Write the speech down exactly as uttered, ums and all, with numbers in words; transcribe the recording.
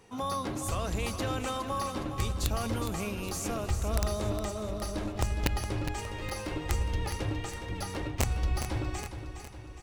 सहे जनम मिछ नुहे सत